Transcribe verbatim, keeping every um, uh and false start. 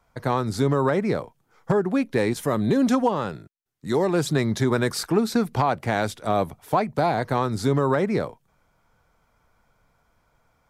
On Zoomer Radio, heard weekdays from noon to one. You're listening to an exclusive podcast of Fight Back on Zoomer Radio.